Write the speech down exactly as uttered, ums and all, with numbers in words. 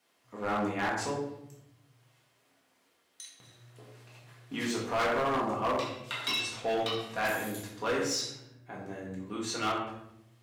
around the axle. Use a pry bar on the hub to just hold that into place and then loosen up